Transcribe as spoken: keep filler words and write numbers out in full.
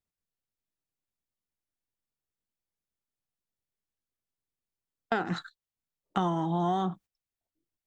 อ่ะอ๋อ